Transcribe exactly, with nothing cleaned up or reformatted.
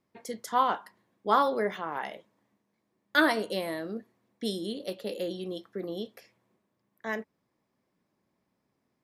to talk while we're high. I am B, aka Unique Bernique. I'm